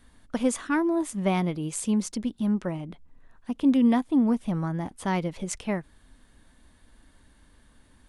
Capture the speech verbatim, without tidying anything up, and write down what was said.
But his harmless vanity seems to be inbred. I can do nothing with him on that side of his character.